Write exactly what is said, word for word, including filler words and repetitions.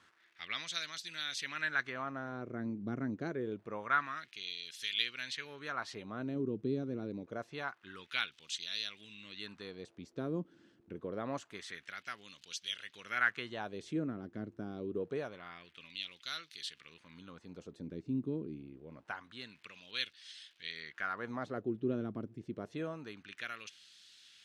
Hablamos además de una semana en la que van a arran- va a arrancar el programa que celebra en Segovia la Semana Europea de la Democracia Local. Por si hay algún oyente despistado, recordamos que se trata, bueno, pues de recordar aquella adhesión a la Carta Europea de la Autonomía Local que se produjo en mil novecientos ochenta y cinco y, bueno, también promover eh, cada vez más la cultura de la participación, de implicar a los